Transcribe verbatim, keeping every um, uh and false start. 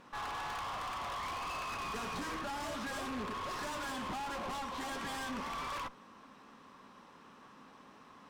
the two thousand seven Powder Puff champion,